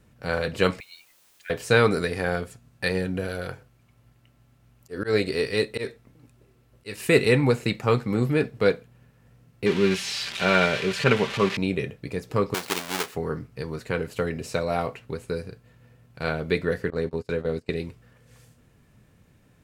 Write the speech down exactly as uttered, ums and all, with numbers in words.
uh, jumpy type sound that they have, and uh, it really it, it it fit in with the punk movement, but it was uh, it was kind of what punk needed, because punk was getting uniform and was kind of starting to sell out with the uh, big record labels that everybody was getting.